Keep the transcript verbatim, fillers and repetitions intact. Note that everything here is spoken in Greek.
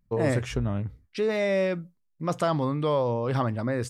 το ε. Section nine. Και ήμασταν από το είχαμε για μέσα